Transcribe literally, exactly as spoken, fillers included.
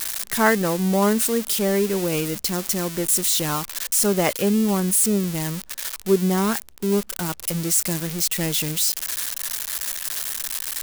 The cardinal mournfully carried away the telltale bits of shell so that anyone seeing them would not look up and discover his treasures.